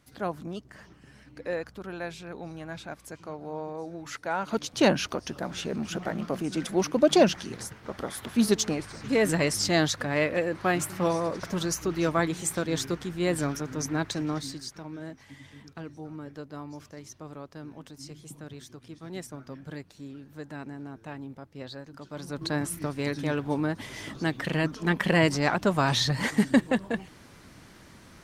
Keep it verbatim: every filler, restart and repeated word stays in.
Strownik, który leży u mnie na szafce koło łóżka, choć ciężko czytam się, muszę pani powiedzieć, w łóżku, bo ciężki jest po prostu, fizycznie jest. Wiedza jest ciężka. Państwo, którzy studiowali historię sztuki, wiedzą, co to znaczy nosić tomy, albumy do domu w tej z powrotem, uczyć się historii sztuki, bo nie są to bryki wydane na tanim papierze, tylko bardzo często wielkie albumy na, kred, na kredzie, a to waży.